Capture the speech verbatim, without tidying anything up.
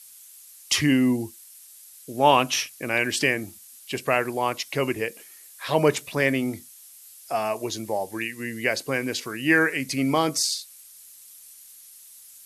to launch, and I understand just prior to launch, COVID hit. How much planning uh, was involved? Were you, were you guys planning this for a year, eighteen months?